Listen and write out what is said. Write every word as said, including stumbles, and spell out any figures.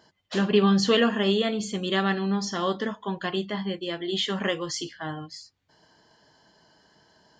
Los bribonzuelos reían y se miraban unos a otros con caritas de diablillos regocijados.